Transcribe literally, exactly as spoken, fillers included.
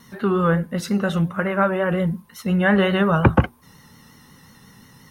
Aitortu duen ezintasun paregabearen seinale ere bada.